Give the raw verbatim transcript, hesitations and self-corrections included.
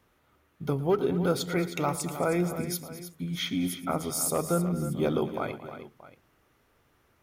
The wood industry classifies the species as a southern yellow pine.